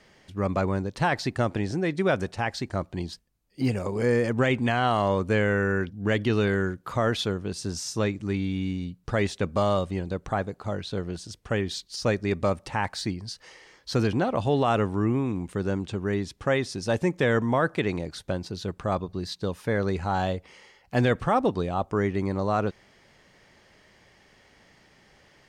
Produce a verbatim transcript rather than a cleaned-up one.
It's run by one of the taxi companies, and they do have the taxi companies. You know, uh, right now, their regular car service is slightly priced above, you know, their private car service is priced slightly above taxis. So there's not a whole lot of room for them to raise prices. I think their marketing expenses are probably still fairly high, and they're probably operating in a lot of